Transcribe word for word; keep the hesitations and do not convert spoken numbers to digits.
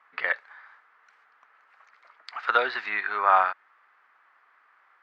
get. For those of you who are